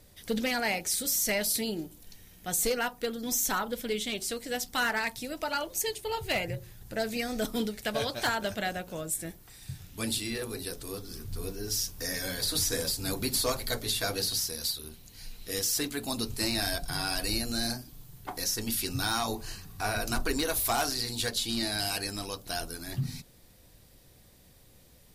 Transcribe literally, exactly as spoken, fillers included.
Tudo bem, Alex? Sucesso, hein? Passei lá pelo, no sábado, eu falei, gente, se eu quisesse parar aqui, eu ia parar lá no centro de Vila Velha, para vir andando, porque estava lotada a Praia da Costa. Bom dia, bom dia a todos e todas. É, é sucesso, né? O beach soccer capixaba é sucesso. É, sempre quando tem a, a arena, é semifinal, a, na primeira fase a gente já tinha a arena lotada, né?